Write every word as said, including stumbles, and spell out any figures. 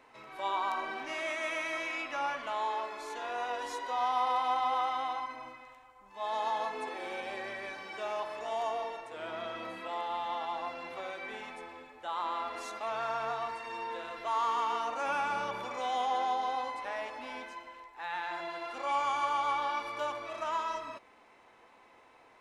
Van Nederlandse stad, want in de grote van gebied, daar schuilt de ware grootheid niet en krachtig brand.